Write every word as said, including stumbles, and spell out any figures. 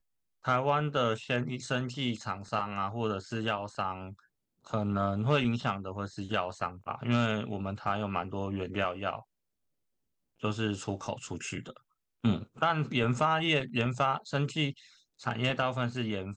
台湾的先生技厂商啊，或者是药商，可能会影响的会是药商吧，因为我们台湾有蛮多原料药，就是出口出去的。嗯，但研发业、研发生技产业大部分是研